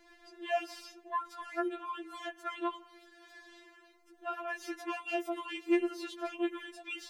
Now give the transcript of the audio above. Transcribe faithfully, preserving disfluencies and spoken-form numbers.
Yes, what's going on? That's probably going to be